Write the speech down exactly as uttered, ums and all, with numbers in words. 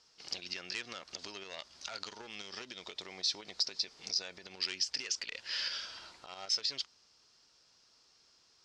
где Андреевна выловила огромную рыбину, которую мы сегодня, кстати, за обедом уже истрескали. А совсем